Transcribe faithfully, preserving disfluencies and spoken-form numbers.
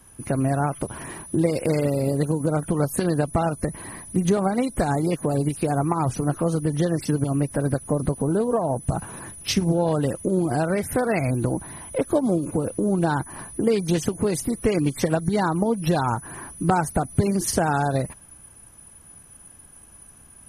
Camerato le, eh, le congratulazioni da parte di Giovane Italia, e quale dichiara: ma su una cosa del genere ci dobbiamo mettere d'accordo con l'Europa, ci vuole un referendum, e comunque una legge su questi temi ce l'abbiamo già, basta pensare